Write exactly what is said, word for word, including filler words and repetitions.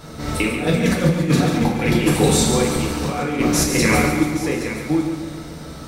С этим будет